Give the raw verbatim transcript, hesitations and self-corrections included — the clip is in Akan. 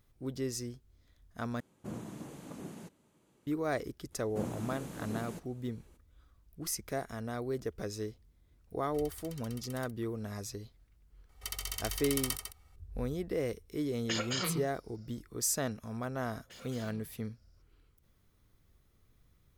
Wojezi ama biwa ikita wo oman ana kubim. Wusika ana wejapaze. Wa wofu honjina bio naze. Afei, onyi de eyen yintia obi osan omana onyanufim.